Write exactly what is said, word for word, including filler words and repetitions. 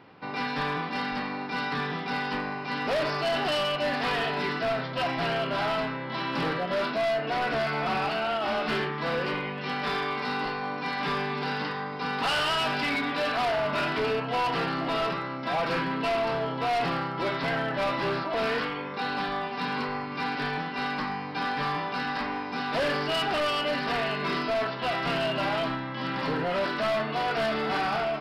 What's the hand in hand, you touch the hand out. We're gonna start learning how to play. I'm cheating on a good woman's love. I didn't know that would turn out this way. What's the hand in hand, you touch the hand out. We're gonna start learning how